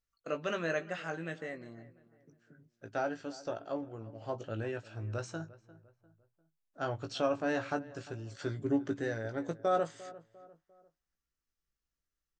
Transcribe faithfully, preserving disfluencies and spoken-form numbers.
ربنا ما يرجعها علينا تاني يعني. انت عارف يا اسطى، اول محاضره ليا في هندسه انا ما كنتش اعرف اي حد في ال... في الجروب بتاعي. انا كنت اعرف